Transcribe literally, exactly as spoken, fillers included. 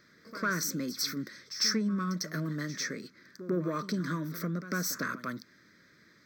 Classmates from Tremont Elementary were walking home from a bus stop on